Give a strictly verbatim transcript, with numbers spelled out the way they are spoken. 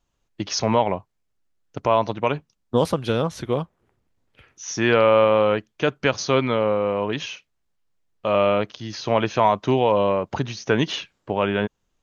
et qui sont morts là. T'as pas entendu parler? Non, ça me dit rien, c'est quoi? C'est euh, quatre personnes euh, riches euh, qui sont allées faire un tour euh, près du Titanic pour aller